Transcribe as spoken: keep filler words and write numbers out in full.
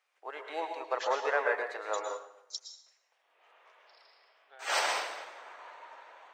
पूरी टीम थी ऊपर, बोल भी रहा मेडिक चल रहा हूँ।